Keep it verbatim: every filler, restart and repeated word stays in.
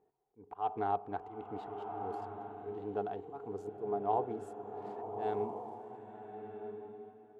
'n Partner habe, nach dem ich mich richten muss. Was würde ich denn dann eigentlich machen? Was sind so meine Hobbys? Ähm